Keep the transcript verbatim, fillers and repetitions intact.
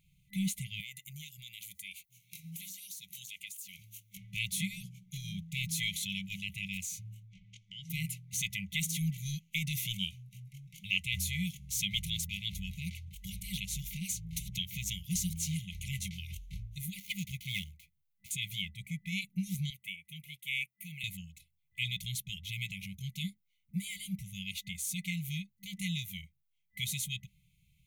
Qu'un stéroïde ni hormone ajoutée? Plusieurs se posent la question. Peinture ou peinture sur le bois de la terrasse? En fait, c'est une question de goût et de fini. La teinture, semi-transparente ou opaque, protège la surface tout en faisant ressortir le grain du bois. Voici votre cliente. Sa vie est occupée, mouvementée, compliquée comme la vôtre. Elle ne transporte jamais d'argent comptant, mais elle aime pouvoir acheter ce qu'elle veut quand elle le veut. Que ce soit pour